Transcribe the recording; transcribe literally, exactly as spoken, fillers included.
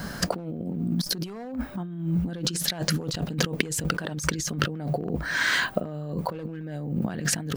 cu studio, am înregistrat vocea pentru o piesă pe care am scris-o împreună cu uh, colegul meu, Alexandru